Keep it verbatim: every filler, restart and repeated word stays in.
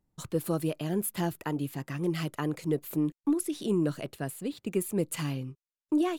Doch bevor wir ernsthaft an die Vergangenheit anknüpfen, muss ich Ihnen noch etwas Wichtiges mitteilen. Ja,